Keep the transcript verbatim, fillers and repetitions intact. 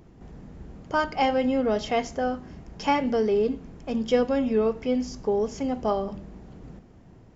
Park Avenue Rochester Campbell Lane and German European School Singapore